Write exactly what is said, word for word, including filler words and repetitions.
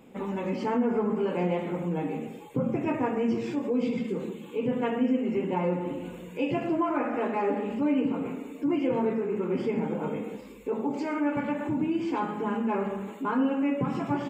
এখন লাগে শাহনাজ রহমতুল্লাহ গাইলে একরকম লাগে, প্রত্যেকটা তার নিজস্ব বৈশিষ্ট্য, এটা তার নিজের নিজের গায়কী, এটা তোমারও একটা গায়কী তৈরি হবে, তুমি যেভাবে তৈরি করবে সেভাবে হবে। তো উচ্চারণের ব্যাপারটা খুবই সাবধান, কারণ বাংলাতে পাশাপাশি